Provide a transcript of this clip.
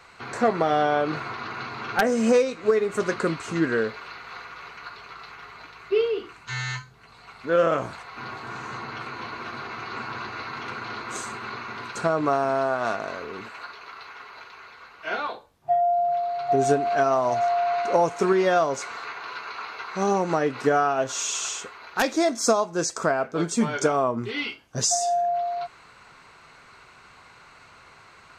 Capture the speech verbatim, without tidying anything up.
Come on. I hate waiting for the computer. Pete. Ugh. Come on. L. There's an L. Oh, three L's. Oh my gosh. I can't solve this crap. I'm too dumb. I s